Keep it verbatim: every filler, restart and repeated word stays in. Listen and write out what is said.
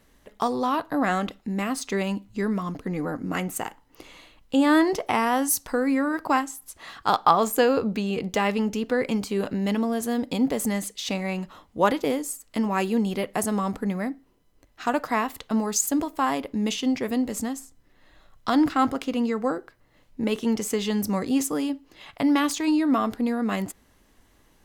a lot around mastering your mompreneur mindset. And as per your requests, I'll also be diving deeper into minimalism in business, sharing what it is and why you need it as a mompreneur, how to craft a more simplified, mission-driven business, uncomplicating your work, making decisions more easily, and mastering your mompreneur mindset.